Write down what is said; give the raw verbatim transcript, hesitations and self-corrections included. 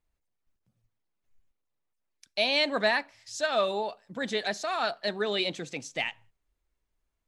And we're back. So, Bridget, I saw a really interesting stat